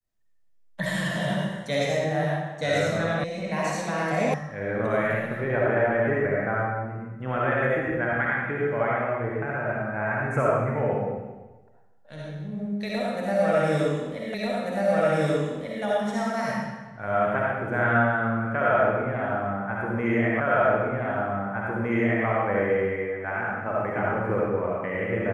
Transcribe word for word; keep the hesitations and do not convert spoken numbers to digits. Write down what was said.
Chơi xem ờ, chơi xem năm cái cái lá số ba cái á. Ừ, đúng rồi, anh không biết gặp em hay thích vẻ nào, nhưng mà em hay thích dáng mạnh chứ có anh em người khác là đá như sầu như hổ. Ờ, cái đó người ta gọi là hiệu cái đó người ta gọi là hiệu anh Long hay sao ta? Ờ, chắc thực ra chắc là tôi nghĩ là Anthony anh chắc là tôi nghĩ là Anthony anh lo về đá hợp với cả môi trường của cái bên là